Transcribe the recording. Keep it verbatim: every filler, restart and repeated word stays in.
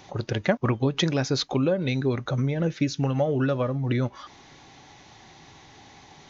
கொடுத்துருக்கேன். ஒரு கோச்சிங் கிளாஸஸ்க்குள்ளே நீங்கள் ஒரு கம்மியான ஃபீஸ் மூலமாக உள்ளே வர முடியும்